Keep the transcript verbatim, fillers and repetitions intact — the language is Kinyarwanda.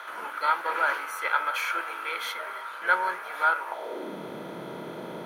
urugamba barize amashuri menshi nabo ntibaruhuka